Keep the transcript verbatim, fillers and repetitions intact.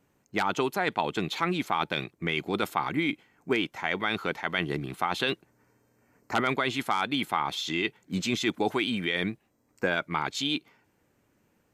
亚洲再保证倡议法等美国的法律为台湾和台湾人民发声。台湾关系法立法时，已经是国会议员的马基